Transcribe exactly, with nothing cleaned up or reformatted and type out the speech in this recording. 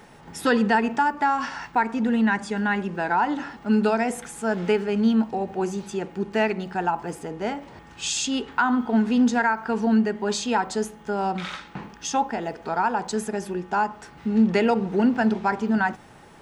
Solidaritatea Partidului Național Liberal. Îmi doresc să devenim o opoziție puternică la P S D și am convingerea că vom depăși acest șoc electoral, acest rezultat deloc bun pentru Partidul Național.